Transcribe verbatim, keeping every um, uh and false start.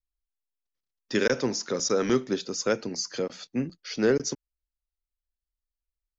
Die Rettungsgasse ermöglicht es Rettungskräften, schnell zum